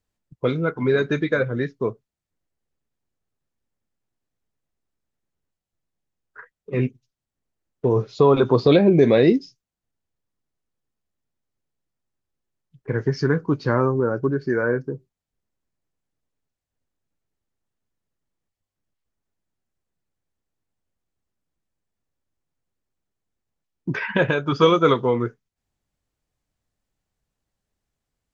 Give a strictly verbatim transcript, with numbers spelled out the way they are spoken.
¿Cuál es la comida típica de Jalisco? El pozole. ¿Pozole es el de maíz? Creo que sí lo he escuchado, me da curiosidad ese. Tú solo te lo comes.